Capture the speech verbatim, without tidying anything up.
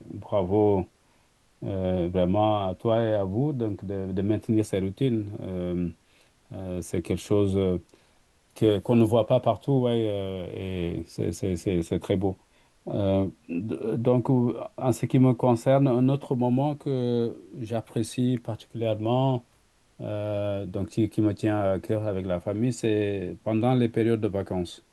Bravo euh, vraiment à toi et à vous donc de, de maintenir ces routines. Euh, euh, c'est quelque chose euh, que- qu'on ne voit pas partout, ouais, euh, et c'est c'est- c'est- c'est très beau. Euh, d- donc, ou- en ce qui me concerne, un autre moment que j'apprécie particulièrement, euh, donc qui, qui me tient à cœur avec la famille, c'est pendant les périodes de vacances.